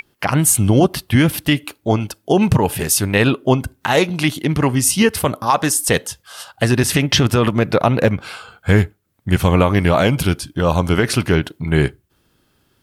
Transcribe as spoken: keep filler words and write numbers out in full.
ganz notdürftig und unprofessionell und eigentlich improvisiert von A bis Z. Also das fängt schon damit an, ähm, hey, wir verlangen ja Eintritt. Ja, haben wir Wechselgeld? Nee.